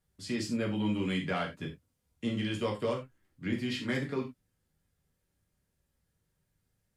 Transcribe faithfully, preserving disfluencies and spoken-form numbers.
tavsiyesinde bulunduğunu iddia etti. İngiliz doktor, British Medical